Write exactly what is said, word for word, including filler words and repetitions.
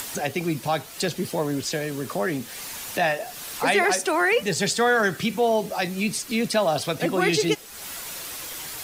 I think we talked just before we started recording that. Is I, there a story? I, is there a story or people? I, you you tell us what people like, usually.